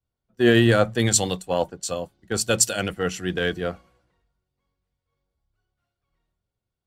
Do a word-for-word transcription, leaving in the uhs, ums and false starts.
The uh, thing is on the twelfth itself, because that's the anniversary date, yeah.